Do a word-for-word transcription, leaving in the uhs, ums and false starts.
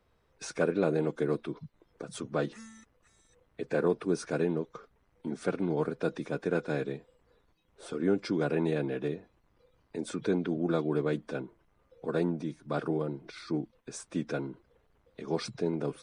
Ez garela denok erotu, batzuk bai. Eta erotu ez garenok, infernu horretatik aterata ere, zoriontsu garenean ere, entzuten dugula gure baitan, oraindik barruan su eztitan, egosten dauz